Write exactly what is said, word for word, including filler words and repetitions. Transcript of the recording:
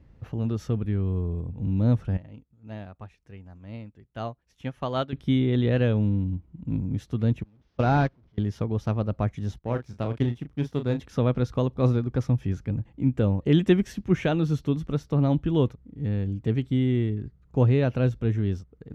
Falando sobre o, o Manfra, né, a parte de treinamento e tal, você tinha falado que ele era um, um estudante fraco, que ele só gostava da parte de esportes e tal, aquele tipo de estudante que só vai pra escola por causa da educação física, né? Então, ele teve que se puxar nos estudos para se tornar um piloto. Ele teve que correr atrás do prejuízo.